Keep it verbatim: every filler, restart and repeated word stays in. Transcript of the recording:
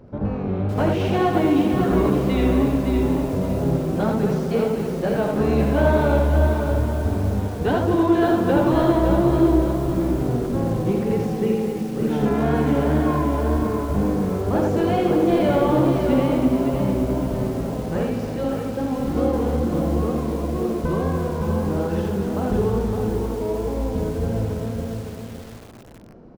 Пощады не просим, нам бы всех забыла, да пуля вдова, и кресты выживая. Последняя осень, моим сердцем узор нашим порогом.